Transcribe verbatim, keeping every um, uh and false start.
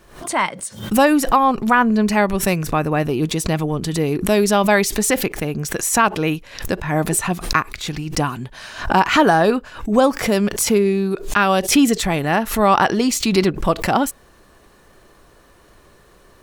Ted. Those aren't random terrible things, by the way, that you'll just never want to do. Those are very specific things that sadly the pair of us have actually done. Uh, hello, welcome to our teaser trailer for our At Least You Didn't podcast.